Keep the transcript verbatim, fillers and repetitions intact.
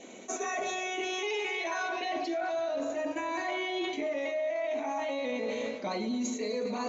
कैसे